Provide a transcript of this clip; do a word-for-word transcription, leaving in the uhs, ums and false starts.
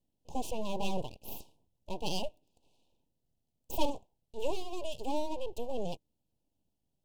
pushing our boundaries, okay? So you're already, you're already doing it